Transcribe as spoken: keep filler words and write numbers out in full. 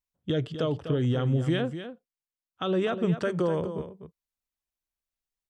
jak i ta, o której ja mówię, ale ja bym tego